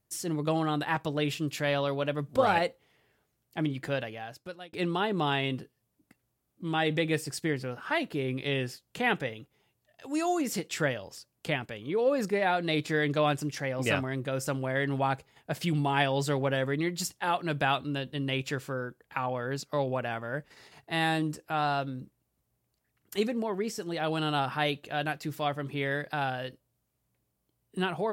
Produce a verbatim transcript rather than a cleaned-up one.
and we're going on the Appalachian Trail or whatever. But right. I mean, you could, I guess. But like in my mind, my biggest experience with hiking is camping. We always hit trails camping. You always get out in nature and go on some trail yeah. somewhere and go somewhere and walk a few miles or whatever. And you're just out and about in the in nature for hours or whatever. And um, even more recently, I went on a hike uh, not too far from here. Uh, not horrible.